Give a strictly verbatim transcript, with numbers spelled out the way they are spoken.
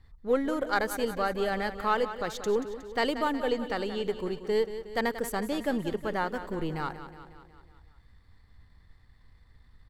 உள்ளூர் அரசியல்வாதியான காலித் பஷ்டூன் தலிபான்களின் தலையீடு குறித்து தனக்கு சந்தேகம் இருப்பதாக கூறினார்.